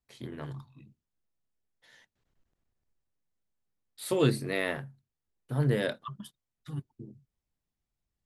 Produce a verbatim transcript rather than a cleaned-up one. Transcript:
気になるな。そうですね。なんで、あの人